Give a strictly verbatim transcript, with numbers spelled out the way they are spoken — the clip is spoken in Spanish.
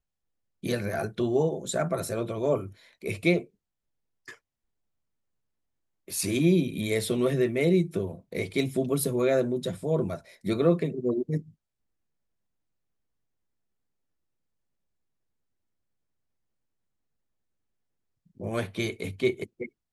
Y el Real tuvo, o sea, para hacer otro gol. Es que sí, y eso no es de mérito. Es que el fútbol se juega de muchas formas. Yo creo que como dices, no, es que, es que, es que